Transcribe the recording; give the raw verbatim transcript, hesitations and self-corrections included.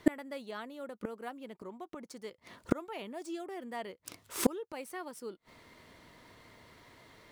நடந்த யானியோட ப்ரோக்ராம் எனக்கு ரொம்ப பிடிச்சது. ரொம்ப எனர்ஜியோட இருந்தாரு. ஃபுல் பைசா வசூல்.